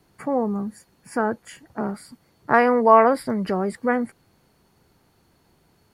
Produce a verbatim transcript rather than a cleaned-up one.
performers such as Ian Wallace and Joyce Grenfell.